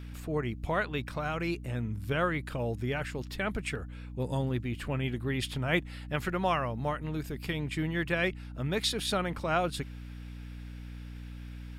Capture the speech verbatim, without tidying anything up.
forty, partly cloudy and very cold. The actual temperature will only be twenty degrees tonight. And for tomorrow, Martin Luther King Junior Day, a mix of sun and clouds.